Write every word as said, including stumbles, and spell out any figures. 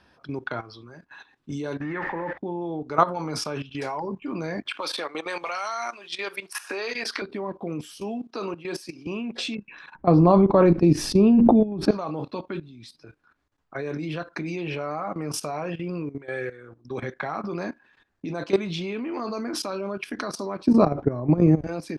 no caso, né? E ali eu coloco, gravo uma mensagem de áudio, né? Tipo assim, ó, me lembrar no dia vinte e seis que eu tenho uma consulta, no dia seguinte, às nove e quarenta e cinco, sei lá, no ortopedista. Aí ali já cria já a mensagem é, do recado, né? E naquele dia me manda a mensagem, a notificação no WhatsApp, ó, amanhã você